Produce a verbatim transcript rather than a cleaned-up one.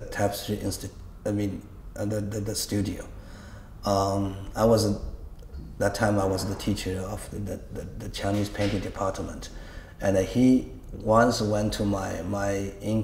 Tapestry Institute, I mean, uh, the, the, the studio. Um, I was, that time I was the teacher of the, the, the Chinese painting department. And he once went to my, my English